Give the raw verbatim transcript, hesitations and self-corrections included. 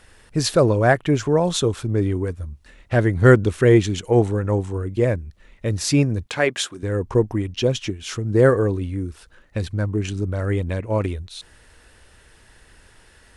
His fellow actors were also familiar with him, having heard the phrases over and over again, and seen the types with their appropriate gestures from their early youth as members of the marionette audience.